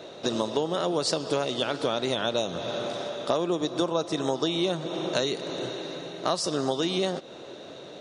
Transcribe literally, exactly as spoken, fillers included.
المنظومة أو وسمتها أي جعلت عليها علامة. قوله بالدرة المضية أي أصل المضية